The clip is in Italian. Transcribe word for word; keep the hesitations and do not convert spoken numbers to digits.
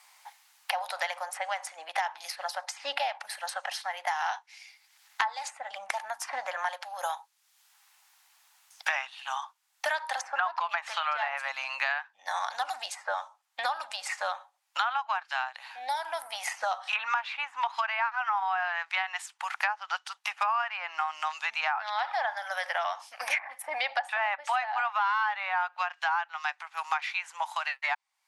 che ha avuto delle conseguenze inevitabili sulla sua psiche e poi sulla sua personalità, all'essere l'incarnazione del male puro. Bello. Però trasformato non come Solo Leveling. No, non l'ho visto. Non l'ho visto. Non lo guardare. Non l'ho visto. Il macismo coreano eh, viene spurgato da tutti i pori e non, non vedi altro. No, allora non lo vedrò. Grazie, mi è bastato. Cioè, questa... puoi provare a guardarlo, ma è proprio un macismo coreano.